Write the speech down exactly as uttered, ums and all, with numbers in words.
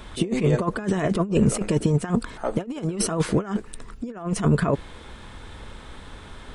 主權國家都係一種形式嘅戰爭，有啲人要受苦啦。伊朗尋求